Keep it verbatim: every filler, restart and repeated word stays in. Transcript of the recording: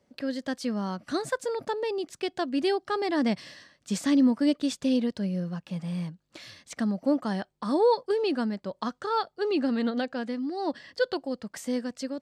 教授たちは観察のためにつけたビデオカメラで実際に目撃しているというわけで、しかも今回青ウミガメと赤ウミガメの中でもちょっとこう特性が違っ